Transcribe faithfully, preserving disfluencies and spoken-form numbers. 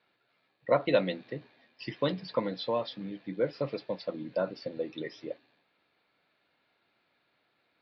Rápidamente, Cifuentes comenzó a asumir diversas responsabilidades en la Iglesia.